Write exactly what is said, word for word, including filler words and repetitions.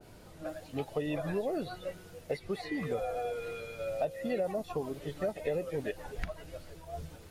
Me croyez-vous heureuse? Est-ce possible? Appuyez la main sur votre cœur et répondez.